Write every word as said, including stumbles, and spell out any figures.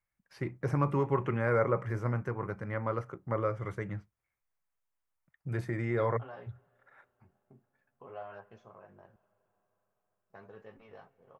Sí, esa no tuve oportunidad de verla precisamente porque tenía malas, malas reseñas. Decidí ahorrar. No la he visto. Pues la verdad es que es horrenda. ¿Eh? Está entretenida, pero